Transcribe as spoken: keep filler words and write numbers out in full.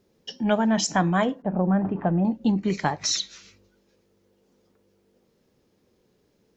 No van estar mai romànticament implicats.